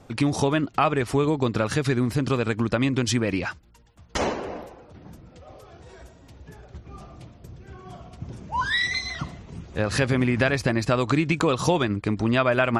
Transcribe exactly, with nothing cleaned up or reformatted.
que un joven abre fuego contra el jefe de un centro de reclutamiento en Siberia. El jefe militar está en estado crítico. El joven que empuñaba el arma